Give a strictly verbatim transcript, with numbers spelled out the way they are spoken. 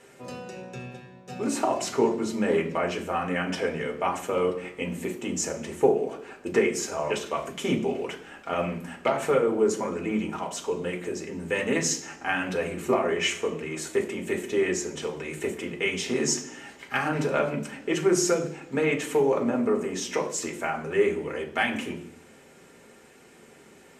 This harpsichord was made by Giovanni Antonio Baffo in fifteen seventy-four. The dates are just above the keyboard. Um, Baffo was one of the leading harpsichord makers in Venice, and uh, he flourished from the fifteen fifties until the fifteen eighties. And um, it was uh, made for a member of the Strozzi family, who were a banking